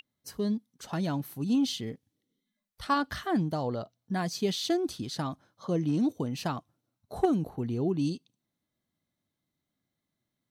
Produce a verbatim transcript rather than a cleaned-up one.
村传扬福音时，他看到了那些身体上和灵魂上困苦流离、